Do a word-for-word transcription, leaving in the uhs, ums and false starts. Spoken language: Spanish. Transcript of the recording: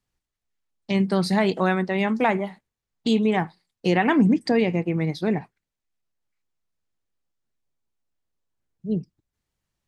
Entonces ahí obviamente habían playas y mira, era la misma historia que aquí en Venezuela. Sí.